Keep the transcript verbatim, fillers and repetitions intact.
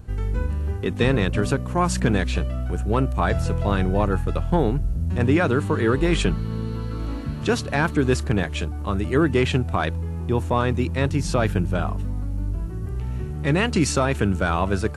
It then enters a cross connection, with one pipe supplying water for the home and the other for irrigation. Just after this connection, on the irrigation pipe, you'll find the anti-siphon valve. An anti-siphon valve is a